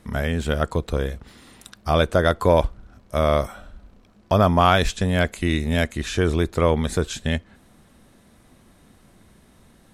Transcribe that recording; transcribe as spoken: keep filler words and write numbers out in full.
hej, že ako to je. Ale tak ako uh, ona má ešte nejaký, nejakých šesť litrov mesačne,